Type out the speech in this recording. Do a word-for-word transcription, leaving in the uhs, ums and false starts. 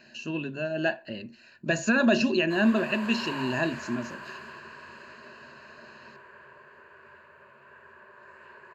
الشغل ده لأ يعني. بس أنا باشو يعني أنا ما باحبش الهلس مثلًا.